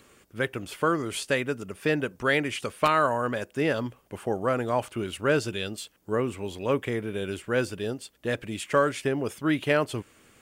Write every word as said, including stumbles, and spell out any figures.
The victims further stated the defendant brandished a firearm at them before running off to his residence. Rose was located at his residence. Deputies charged him with three counts of